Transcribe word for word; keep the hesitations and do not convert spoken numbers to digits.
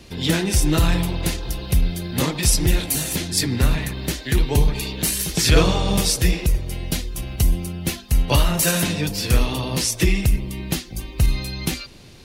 Я не знаю, но бессмертна земная любовь. Звезды, падают звезды.